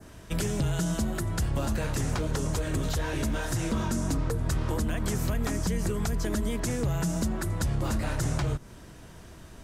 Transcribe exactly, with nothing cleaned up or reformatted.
Wakati mtoto kwenu chai maziwa, unajifanya chizi umechanganyikiwa. Wakati